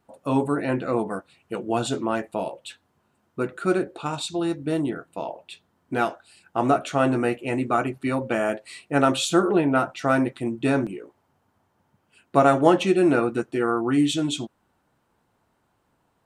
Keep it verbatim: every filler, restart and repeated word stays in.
over and over, "It wasn't my fault." But could it possibly have been your fault? Now, I'm not trying to make anybody feel bad, and I'm certainly not trying to condemn you. But I want you to know that there are reasons